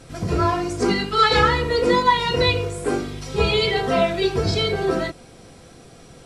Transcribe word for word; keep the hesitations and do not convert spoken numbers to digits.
Nice to boy, I'm a